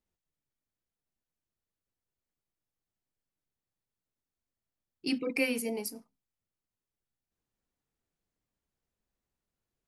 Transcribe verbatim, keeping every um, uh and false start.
¿Y por qué dicen eso?